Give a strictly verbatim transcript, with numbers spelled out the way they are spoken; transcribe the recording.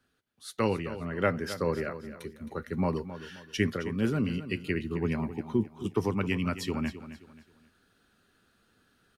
storia, una grande storia che in qualche modo c'entra con Nesami e che vi proponiamo sotto forma di animazione.